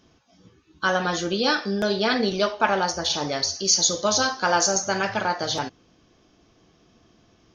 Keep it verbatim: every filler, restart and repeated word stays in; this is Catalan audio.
A la majoria no hi ha ni lloc per a les deixalles, i se suposa que les has d'anar carretejant.